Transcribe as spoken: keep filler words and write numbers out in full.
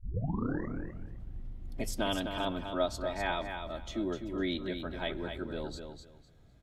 It's not uncommon for us to have uh, two or three different height wicker bills.